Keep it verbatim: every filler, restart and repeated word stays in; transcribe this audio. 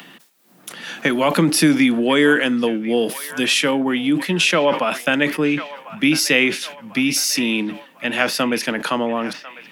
Hey, welcome to The Warrior and the Wolf, the show where you can show up authentically, be safe, be seen, and have somebody that's going to come along